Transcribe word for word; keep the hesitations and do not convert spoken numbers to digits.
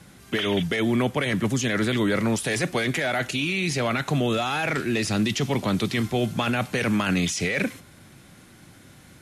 Pero ve uno, por ejemplo, funcionarios del gobierno, ustedes se pueden quedar aquí, se van a acomodar, ¿les han dicho por cuánto tiempo van a permanecer?